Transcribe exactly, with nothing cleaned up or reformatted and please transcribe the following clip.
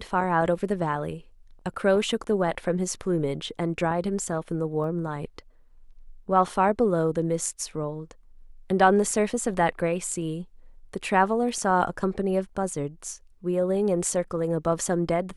Far out over the valley, a crow shook the wet from his plumage and dried himself in the warm light, while far below the mists rolled, and on the surface of that grey sea, the traveller saw a company of buzzards, wheeling and circling above some dead